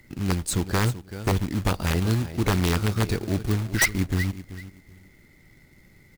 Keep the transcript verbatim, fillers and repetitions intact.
Zucker werden über einen oder mehrere der oben beschriebenen